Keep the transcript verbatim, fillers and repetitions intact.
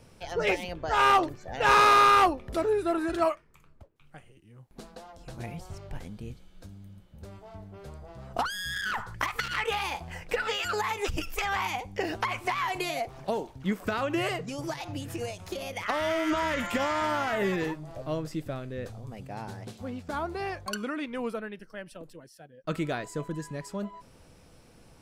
I'm Please, a no! No! No! No! No! No! I hate you. Okay, where is this button, dude? Oh, I found it! Come here, you led me to it! I found it! Oh, you found it? You led me to it, kid. Oh my god! Almost he found it. Oh my gosh. Wait, he found it? I literally knew it was underneath the clamshell too. I said it. Okay, guys, so for this next one,